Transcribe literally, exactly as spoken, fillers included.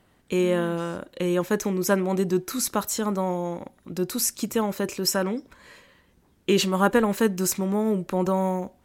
Et, euh, et en fait, on nous a demandé de tous partir dans... de tous quitter en fait le salon. Et je me rappelle en fait de ce moment où pendant